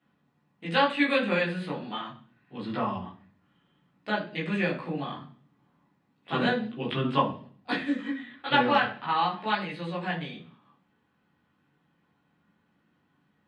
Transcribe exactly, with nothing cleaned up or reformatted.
你知道曲棍球员是什么吗？我知道啊。但你不觉得很酷吗？反正我尊重。那不然好，不然你说说看你。